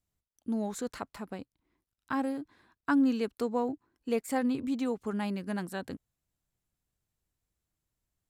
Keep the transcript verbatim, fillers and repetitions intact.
न'आवसो थाबथाबाय आरो आंनि लेपटपआव लेकचारनि भिडिअ'फोर नायनो गोनां जादों।